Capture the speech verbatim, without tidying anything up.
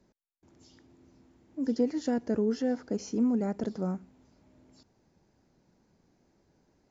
где лежат оружия в касиму лятор два